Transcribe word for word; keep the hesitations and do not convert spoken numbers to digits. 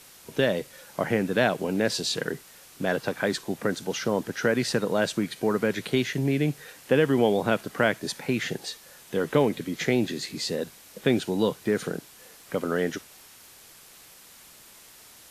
day are handed out when necessary. Mattituck High School Principal Sean Petretti said at last week's Board of Education meeting that everyone will have to practice patience. There are going to be changes, he said. Things will look different. Governor Andrew